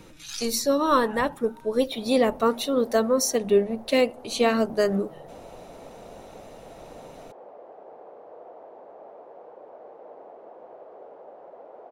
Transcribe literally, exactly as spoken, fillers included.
Il se rend à Naples pour étudier la peinture, notamment celle de Luca Giordano.